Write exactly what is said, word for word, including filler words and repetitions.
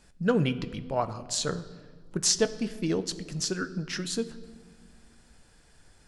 No need to be bought out, sir. Would Stepney Fields be considered intrusive?